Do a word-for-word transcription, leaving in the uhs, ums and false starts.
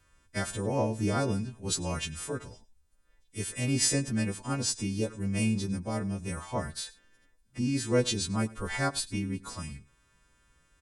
After all, the island was large and fertile. If any sentiment of honesty yet remained in the bottom of their hearts, these wretches might perhaps be reclaimed.